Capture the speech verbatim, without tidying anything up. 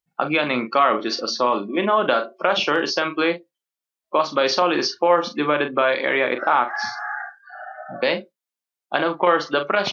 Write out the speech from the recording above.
again in car, which is a solid. We know that pressure is simply caused by solid is force divided by area it acts. Okay? And of course, the pressure